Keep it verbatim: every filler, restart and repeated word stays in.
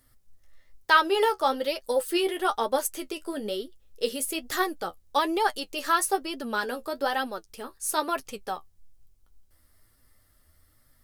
ତାମିଳକମ୍‌ରେ ଓଫିର୍‌ର ଅବସ୍ଥିତିକୁ ନେଇ ଏହି ସିଦ୍ଧାନ୍ତ ଅନ୍ୟ ଇତିହାସବିଦ୍‌ମାନଙ୍କ ଦ୍ୱାରା ମଧ୍ୟ ସମର୍ଥିତ ।